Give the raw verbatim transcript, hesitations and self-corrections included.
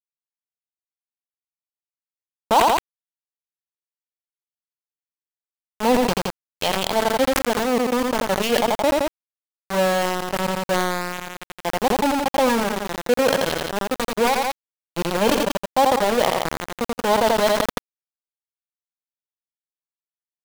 ممكن يعني انا بحب كمان يكون صحابي اكتر